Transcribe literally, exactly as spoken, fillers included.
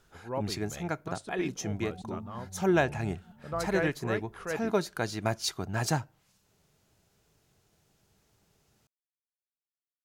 음식은 생각보다 빨리 준비했고 설날 당일 차례를 지내고 설거지까지 마치고 나자